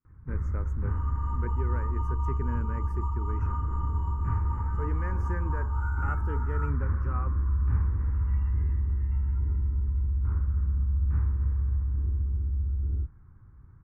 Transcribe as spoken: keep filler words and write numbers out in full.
That sucks, but but you're right. It's a chicken and an egg situation. So you mentioned that after getting that job,